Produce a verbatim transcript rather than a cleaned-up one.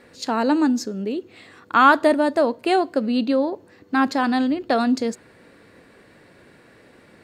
చాలా మంత్స్ ఉంది. ఆ తర్వాత ఒకే ఒక్క వీడియో నా ఛానల్ని టర్న్ చేస్తాను.